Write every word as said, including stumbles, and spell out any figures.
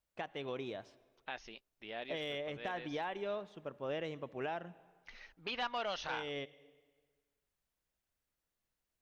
categorías. Ah, sí, diario, Eh, está superpoderes. diario, superpoderes, impopular. Vida amorosa. Eh,